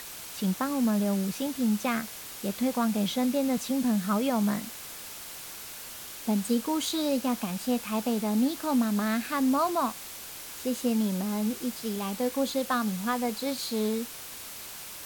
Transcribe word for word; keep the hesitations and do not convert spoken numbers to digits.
请帮我们留五星评价，也推广给身边的亲朋好友们。本集故事要感谢台北的 Nico 妈妈和 Momo， 谢谢你们一直以来对故事爆米花的支持。